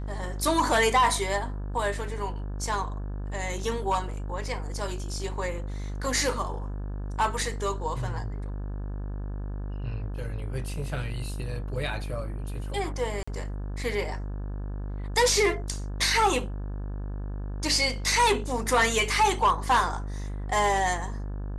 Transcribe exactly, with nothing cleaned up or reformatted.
呃综合类大学，或者说这种像呃英国、美国这样的教育体系会更适合我，而不是德国、芬兰那种。嗯，就是你会倾向于一些博雅教育这种。对对对，是这样。但是太就是太不专业、太广泛了，呃。